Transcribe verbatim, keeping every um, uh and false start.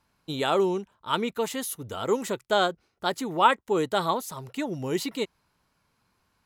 हिंयाळून आमी कशे सुदारूंक शकतात ताची वाट पळयतां हांव सामकें उमळशिकेन.